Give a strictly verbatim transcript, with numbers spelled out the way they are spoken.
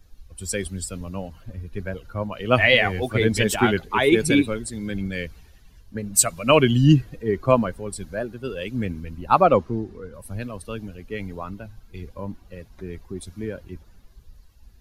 og til statsministeren, hvornår det valg kommer, eller ja, ja, okay, for den sags skyld et, et flertal i Folketinget, men, øh, men så hvornår det lige øh, kommer i forhold til et valg, det ved jeg ikke, men, men vi arbejder jo på øh, og forhandler jo stadig med regeringen i Rwanda øh, om at øh, kunne etablere et